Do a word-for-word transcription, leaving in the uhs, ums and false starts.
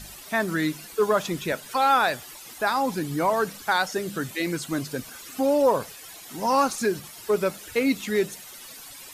Henry, the rushing champ. five thousand yards passing for Jameis Winston. Four losses for the Patriots.